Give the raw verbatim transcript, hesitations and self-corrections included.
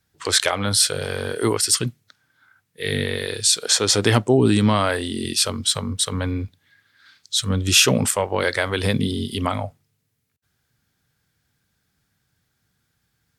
på Skavlens øh, øverste trin. Øh, så, så, så det har boet i mig i, som, som, som, en, som en vision for, hvor jeg gerne vil hen i, i mange år.